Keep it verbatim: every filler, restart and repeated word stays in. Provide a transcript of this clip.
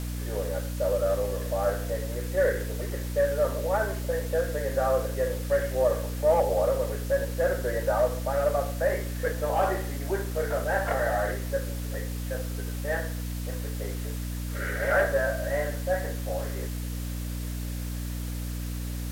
doing. I sell it out over a five, ten year period. And we could spend it on, why are we spending seven billion dollars on getting fresh water from salt water when we're spending seven billion dollars to find out about space? But so obviously you wouldn't put it on that priority except to make sense of the defense implications. And, uh, and the second point is